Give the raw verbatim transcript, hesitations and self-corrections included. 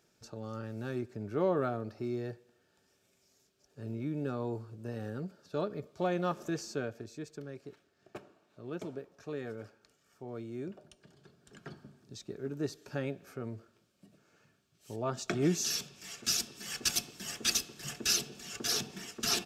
line. Now you can draw around here, and you know then. So let me plane off this surface just to make it a little bit clearer for you. Just get rid of this paint from the last use.